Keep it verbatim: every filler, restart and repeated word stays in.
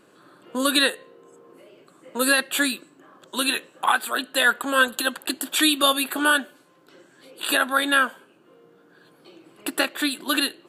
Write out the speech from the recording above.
Look at it. Look at that tree. Look at it. Oh, it's right there. Come on, get up, get the tree, Bubby. Come on. Get up right now. Get that tree. Look at it.